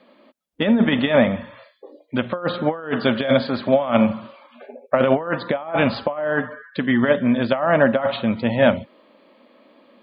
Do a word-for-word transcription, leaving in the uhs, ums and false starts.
In the beginning, the first words of Genesis one are the words God inspired to be written as our introduction to Him.